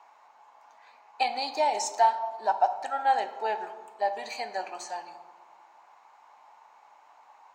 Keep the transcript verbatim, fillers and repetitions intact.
En ella está la patrona del pueblo, la Virgen del Rosario.